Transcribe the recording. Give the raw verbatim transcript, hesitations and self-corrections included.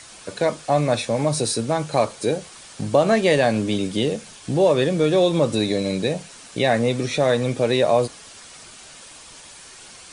Fakat anlaşma masasından kalktı. Bana gelen bilgi bu haberin böyle olmadığı yönünde. Yani Ebru Şahin'in parayı az